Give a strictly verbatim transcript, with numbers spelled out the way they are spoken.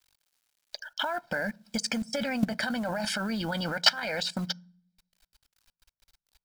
Harper is considering becoming a referee when he retires from